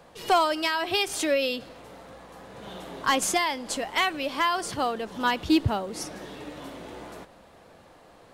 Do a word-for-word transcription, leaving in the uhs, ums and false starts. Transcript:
For in our history, I sent to every household of my peoples